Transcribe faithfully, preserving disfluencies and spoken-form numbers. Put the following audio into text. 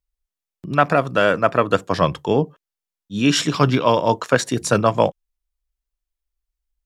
naprawdę, naprawdę w porządku. Jeśli chodzi o, o kwestię cenową,